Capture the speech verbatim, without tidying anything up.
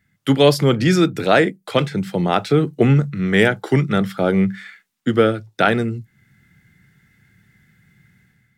Du brauchst nur diese drei Content-Formate, um mehr Kundenanfragen über deinen